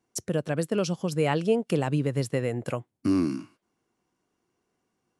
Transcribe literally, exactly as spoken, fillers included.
pero a través de los ojos de alguien que la vive desde dentro. Mm.